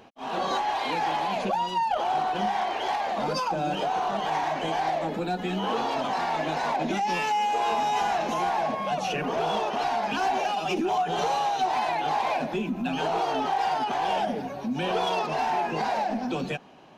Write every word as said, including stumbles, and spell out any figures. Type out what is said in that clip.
international at uh, po natin at syempre ayaw ihulog ng Meron Duterte.